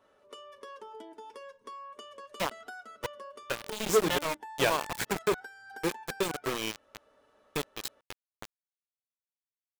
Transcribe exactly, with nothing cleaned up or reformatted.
Really now, yeah.